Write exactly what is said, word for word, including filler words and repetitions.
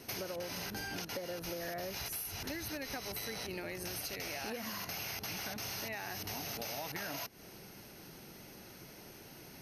little bit of lyrics. There's been a couple freaky noises too, yeah. Yeah. Okay. Yeah. Well, we'll all hear them.